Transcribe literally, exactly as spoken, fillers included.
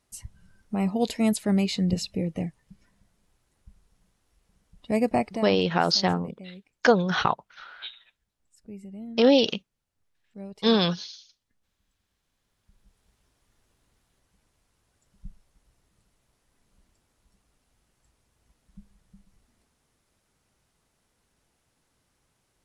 My whole transformation disappeared there. Drag it back down. 会好像更好， Squeeze it in. 因为 Rotate. 嗯